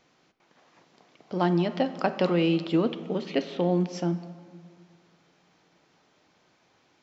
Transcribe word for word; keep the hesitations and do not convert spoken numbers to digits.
Планета, которая идет после Солнца.